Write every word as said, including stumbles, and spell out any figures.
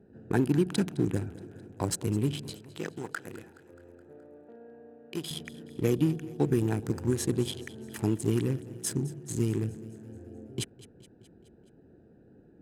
mein geliebter Bruder aus dem Licht der Urquelle. Ich, Lady Rowena, begrüße dich von Seele zu Seele.